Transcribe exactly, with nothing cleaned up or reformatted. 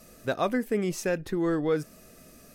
The other thing he said to her was,